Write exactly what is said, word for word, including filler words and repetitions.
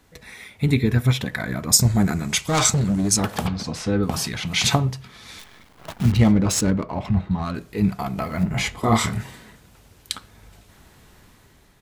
Integrierter Verstecker, ja, das nochmal in anderen Sprachen. Und wie gesagt, das ist dasselbe, was hier schon stand. Und hier haben wir dasselbe auch nochmal in anderen Sprachen.